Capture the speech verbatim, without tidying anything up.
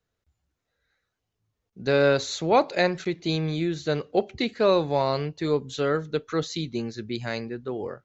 The SWAT entry team used an optical wand to observe the proceedings behind the door.